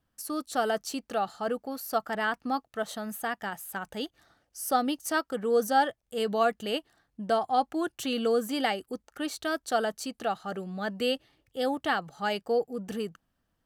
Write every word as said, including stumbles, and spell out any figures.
so चलचित्रहरूको सकारात्मक प्रशंसाका साथै, समीक्षक रोजर एबर्टले द अपु ट्रिलोजीलाई उत्कृष्ट चलचित्रहरूमध्ये एउटा भएको उद्धृत